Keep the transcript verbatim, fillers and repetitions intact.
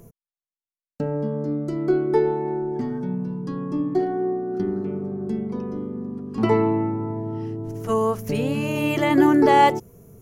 Vor vielen hundert